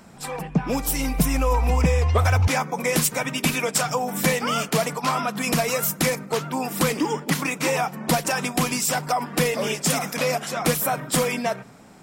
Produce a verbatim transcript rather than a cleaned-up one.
Mutintino mure bakala pia pongensi kabididiro cha ufeni twali kumama twinga yeske ko tumfweni ibrigea bajali wulisha kampeni chiri tulea pesa joina